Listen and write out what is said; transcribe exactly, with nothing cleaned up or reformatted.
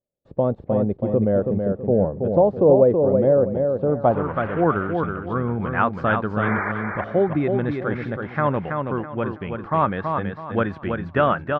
Sponsors plan to keep Americans informed. It's also a way for Americans served by the reporters in the room and outside the room to hold the administration accountable for what is being promised and what is being done.